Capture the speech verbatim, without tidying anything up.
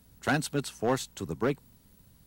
Transmits force to the brake